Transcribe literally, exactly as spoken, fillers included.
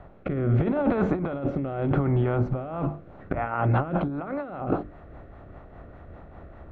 Gewinner des internationalen Turniers war Bernhard Langer.